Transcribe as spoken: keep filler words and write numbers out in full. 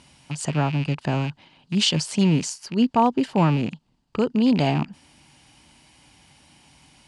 said Robin Goodfellow. "You shall see me sweep all before me. Put me down."